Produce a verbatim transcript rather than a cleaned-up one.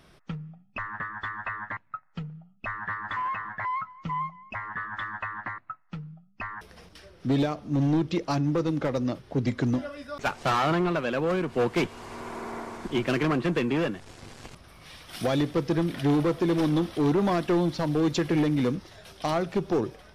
വില മുന്നൂറ്റി അൻപതും കടന്ന് കുതിക്കുന്നു. സാധനങ്ങളുടെ വില പോയൊരു പോക്കേ ഈ കണക്കിന് മനുഷ്യൻ തെണ്ടിയത് തന്നെ. വലിപ്പത്തിലും രൂപത്തിലുമൊന്നും ഒരു മാറ്റവും സംഭവിച്ചിട്ടില്ലെങ്കിലും ആൾക്കിപ്പോൾ